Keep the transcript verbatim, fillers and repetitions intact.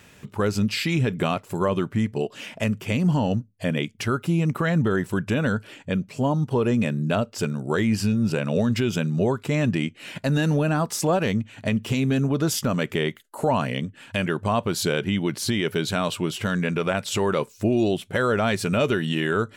the presents she had got for other people, and came home and ate turkey and cranberry for dinner and plum pudding and nuts and raisins and oranges and more candy, and then went out sledding and came in with a stomachache, crying, and her papa said he would see if his house was turned into that sort of fool's paradise another year,